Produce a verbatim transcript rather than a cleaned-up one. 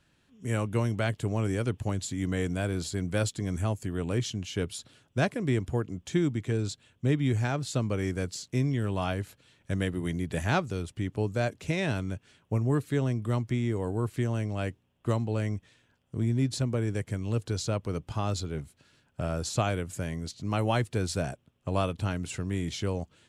you know, going back to one of the other points that you made, and that is investing in healthy relationships, that can be important too, because maybe you have somebody that's in your life, and maybe we need to have those people that can, when we're feeling grumpy or we're feeling like grumbling, we need somebody that can lift us up with a positive uh, side of things. And my wife does that a lot of times for me. She'll